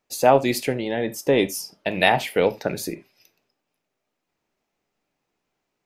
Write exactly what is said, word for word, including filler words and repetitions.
southeastern United States, and Nashville, Tennessee.